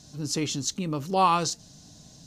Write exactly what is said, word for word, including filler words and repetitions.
compensation scheme of laws